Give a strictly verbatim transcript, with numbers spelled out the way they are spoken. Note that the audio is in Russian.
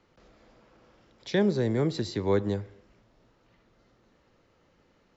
чем займемся сегодня